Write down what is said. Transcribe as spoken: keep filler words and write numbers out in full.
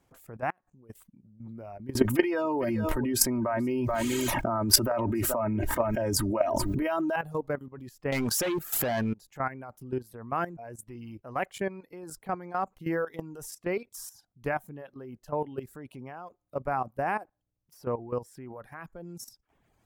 for that with uh, music video and producing by me. By me. Um, so that'll be fun, fun as well. Beyond that, hope everybody's staying safe and trying not to lose their mind as the election is coming up here in the States. Definitely totally freaking out about that. So we'll see what happens.